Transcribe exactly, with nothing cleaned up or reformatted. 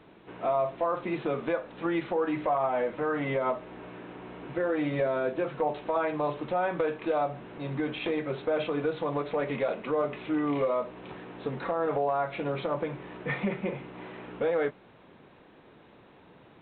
uh, Farfisa V I P three forty-five. Very, uh, very uh, difficult to find most of the time, but uh, in good shape especially. This one looks like it got drugged through uh, some carnival action or something. But anyway.